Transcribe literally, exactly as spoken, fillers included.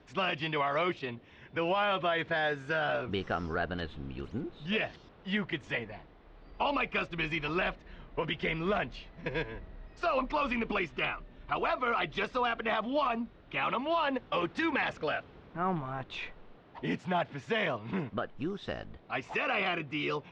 sludge into our ocean, the wildlife has, uh... become ravenous mutants? Yes, you could say that. All my customers either left or became lunch. So I'm closing the place down. However, I just so happen to have one, count 'em one, O two mask left. How much? It's not for sale. But you said... I said I had a deal.